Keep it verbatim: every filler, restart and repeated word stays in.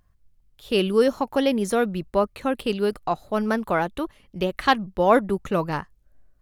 খেলুৱৈসকলে নিজৰ বিপক্ষৰ খেলুৱৈক অসন্মান কৰাটো দেখাত বৰ দুখ লগা